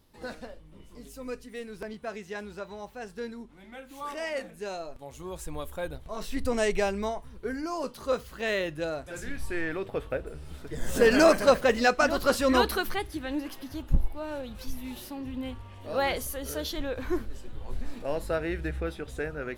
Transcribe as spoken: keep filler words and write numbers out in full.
Ils sont motivés, nos amis parisiens. Nous avons en face de nous Fred. Bonjour, c'est moi Fred. Ensuite on a également l'autre Fred. Salut, c'est l'autre Fred. C'est l'autre Fred, il n'a pas d'autre surnom. L'autre Fred qui va nous expliquer pourquoi euh, il pisse du sang du nez. Ah, ouais, sachez-le. Non, ça arrive des fois sur scène avec